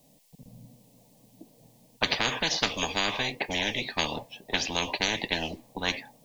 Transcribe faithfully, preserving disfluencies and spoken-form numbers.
The campus of Mojave Community College is located in Lake